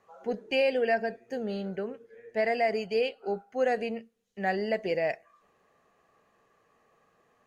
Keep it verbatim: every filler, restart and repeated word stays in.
புத்தேள் உலகத்து மீண்டும் பெறலரிதே ஒப்புரவின் நல்ல பிற.